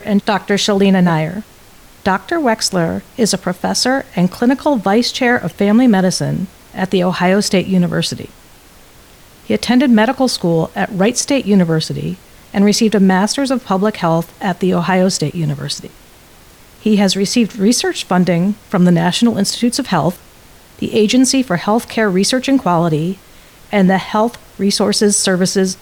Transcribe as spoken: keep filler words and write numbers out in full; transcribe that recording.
and Doctor Shalina Nair. Doctor Wexler is a professor and clinical vice chair of family medicine at The Ohio State University. He attended medical school at Wright State University and received a Master's of Public Health at The Ohio State University. He has received research funding from the National Institutes of Health, the Agency for Healthcare Research and Quality, and the Health Resources Services